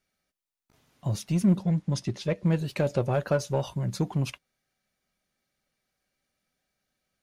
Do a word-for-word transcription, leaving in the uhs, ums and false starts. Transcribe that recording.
Aus diesem Grund muss die Zweckmäßigkeit der Wahlkreiswochen in Zukunft